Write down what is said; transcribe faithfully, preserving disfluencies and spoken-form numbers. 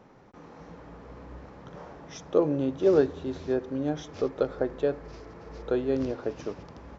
что мне делать если от меня что то хотят то я не хочу